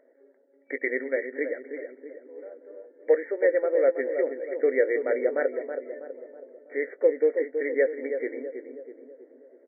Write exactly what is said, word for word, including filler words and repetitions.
que tener una estrella. Por eso me ha llamado la atención la historia de María Marta, que es con dos estrellas Michelin